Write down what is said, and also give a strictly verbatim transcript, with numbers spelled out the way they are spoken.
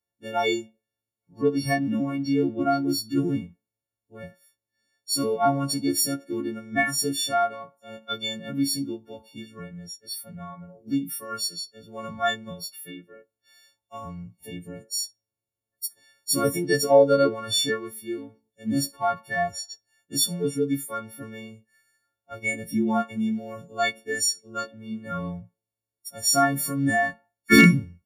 that I really had no idea what I was doing with. So I want to give Seth Godin a massive shout out. Uh, again, every single book he's written is, is phenomenal. Leap First is, is one of my most favorite um, favorites. So I think that's all that I want to share with you in this podcast. This one was really fun for me. Again, if you want any more like this, let me know. Aside from that,